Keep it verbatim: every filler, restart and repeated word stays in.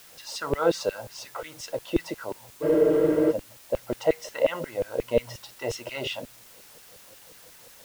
serosa secretes a cuticle that protects the embryo against desiccation.